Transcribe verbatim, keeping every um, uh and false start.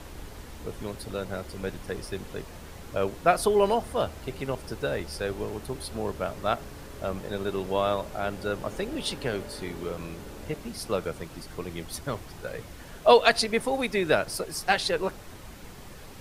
or if you want to learn how to meditate simply. Uh, that's all on offer, kicking off today. So we'll, we'll talk some more about that um, in a little while. And um, I think we should go to um, Hippie Slug, I think he's calling himself today. Oh, actually, before we do that, so it's actually, look,